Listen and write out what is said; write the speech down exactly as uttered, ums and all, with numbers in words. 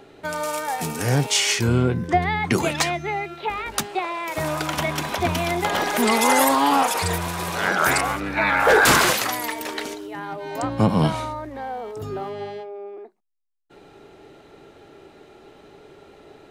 That should do it. Uh-uh.